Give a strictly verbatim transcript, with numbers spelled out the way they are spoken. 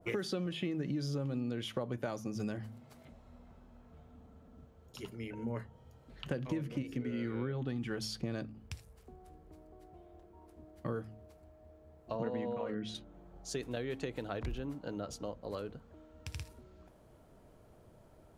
for some machine that uses them, and there's probably thousands in there. Give me more. That give oh, key can be uh, real dangerous, can it? Or oh, whatever you call yours. See, now you're taking hydrogen, and that's not allowed.